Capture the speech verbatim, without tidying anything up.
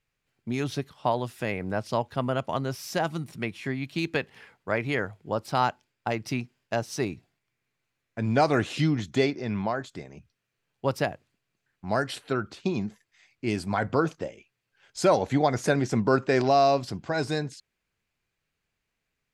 Music Hall of Fame. That's all coming up on the seventh. Make sure you keep it right here. What's Hot, I T S C. Another huge date in March, Danny. What's that? March thirteenth is my birthday. So if you want to send me some birthday love, some presents,